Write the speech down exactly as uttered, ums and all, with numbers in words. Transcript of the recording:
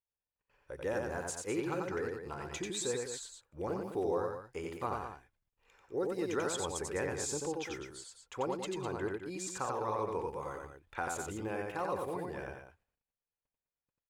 Again, that's eight hundred, nine two six, one four eight five. Or the address once again is Simple Truths, twenty-two hundred East Colorado Boulevard, Pasadena, California,